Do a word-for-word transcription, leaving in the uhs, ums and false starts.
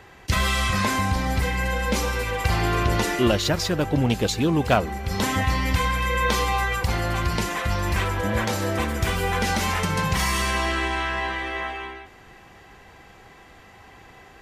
La xarxa de comunicació local.